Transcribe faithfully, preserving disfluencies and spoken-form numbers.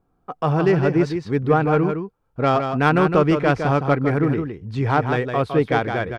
अहले हदीस विद्वानहरू र नानौतवीका सहकर्मीहरूले जिहादलाई अस्वीकार गरे।